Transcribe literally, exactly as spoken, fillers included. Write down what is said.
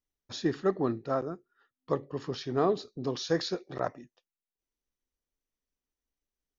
Va ser freqüentada per professionals del sexe ràpid.